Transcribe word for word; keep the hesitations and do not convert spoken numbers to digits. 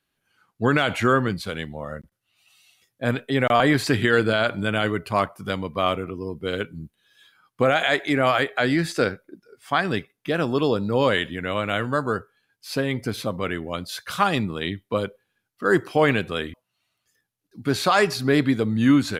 We're not Germans anymore. And, you know, I used to hear that, and then I would talk to them about it a little bit. And, but I, I you know, I, I used to finally get a little annoyed, you know, and I remember saying to somebody once, kindly, but very pointedly, besides maybe the music,